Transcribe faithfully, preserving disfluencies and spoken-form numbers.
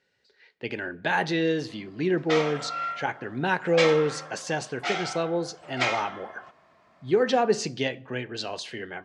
They can earn badges, view leaderboards, track their macros, assess their fitness levels, and a lot more. Your job is to get great results for your members.